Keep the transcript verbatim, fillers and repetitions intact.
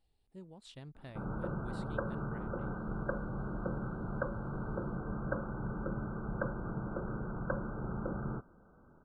There was champagne and whiskey and brandy.